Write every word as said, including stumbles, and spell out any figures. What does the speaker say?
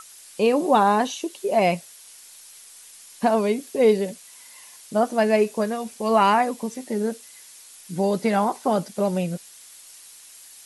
Eu acho que é. Talvez seja. Nossa, mas aí quando eu for lá, eu com certeza vou tirar uma foto, pelo menos.